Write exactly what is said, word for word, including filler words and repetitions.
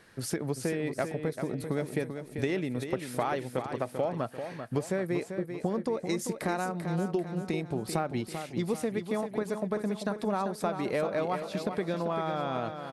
Você, você, você acompanha a discografia dele no Spotify, em qualquer plataforma, você vai ver o quanto esse cara mudou com o tempo, sabe? E você vê que é uma coisa completamente natural, sabe? É, é o artista pegando a,